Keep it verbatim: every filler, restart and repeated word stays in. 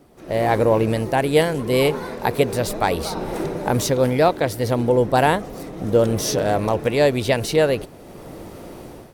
eh, agroalimentària d'aquests espais. En segon lloc, es desenvoluparà doncs, amb el període de vigència de